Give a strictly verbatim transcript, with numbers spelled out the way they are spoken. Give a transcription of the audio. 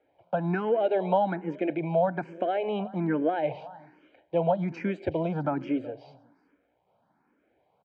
But no other moment is going to be more defining in your life than what you choose to believe about Jesus.